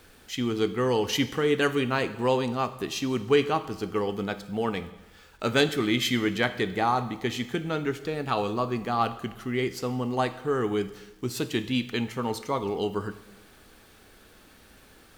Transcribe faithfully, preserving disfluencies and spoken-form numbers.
She was a girl. She prayed every night growing up that she would wake up as a girl the next morning. Eventually, she rejected God because she couldn't understand how a loving God could create someone like her with, with such a deep internal struggle over her